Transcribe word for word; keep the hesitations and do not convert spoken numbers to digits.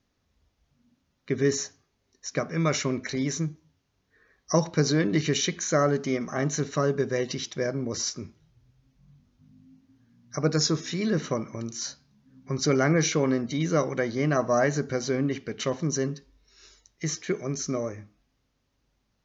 Gewiss, es gab immer schon Krisen, auch persönliche Schicksale, die im Einzelfall bewältigt werden mussten. Aber dass so viele von uns und so lange schon in dieser oder jener Weise persönlich betroffen sind, ist für uns neu.